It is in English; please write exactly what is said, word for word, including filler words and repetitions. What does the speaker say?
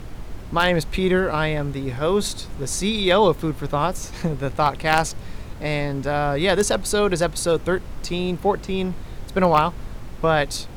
My name is Peter. I am the host, the C E O of Food for Thoughts, the Thoughtcast. And uh, yeah, this episode is episode thirteen, fourteen. It's been a while, but